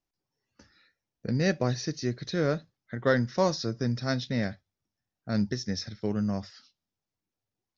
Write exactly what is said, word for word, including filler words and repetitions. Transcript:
The nearby city of Katua had grown faster than Tangier, and business had fallen off.